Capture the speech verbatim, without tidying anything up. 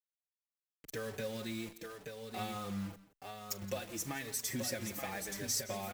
durability, durability. Um, um, but he's minus two seventy-five in this spot.